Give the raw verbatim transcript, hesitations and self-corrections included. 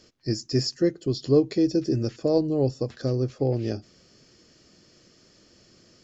His district was located in the far north of California.